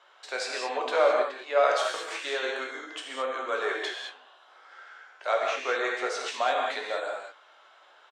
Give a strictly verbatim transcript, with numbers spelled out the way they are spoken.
dass ihre Mutter mit ihr als Fünfjährige übt, wie man überlebt. Da habe ich überlegt, was ich meinen Kindern